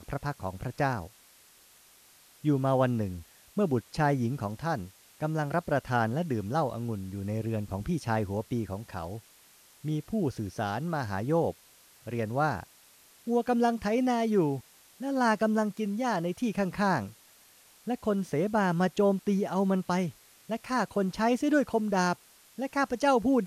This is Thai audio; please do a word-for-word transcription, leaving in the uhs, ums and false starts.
พระพักของพระเจ้าอยู่มาวันหนึ่งเมื่อบุตรชายหญิงของท่านกำลังรับประทานและดื่มเหล้าองุ่นอยู่ในเรือนของพี่ชายหัวปีของเขามีผู้สื่อสารมาหาโยบเรียนว่าวัวกำลังไถนาอยู่และลากำลังกินหญ้าในที่ข้างๆและคนเสบามาโจมตีเอามันไปและฆ่าคนใช้เสียด้วยคมดาบและข้าพเจ้าพูด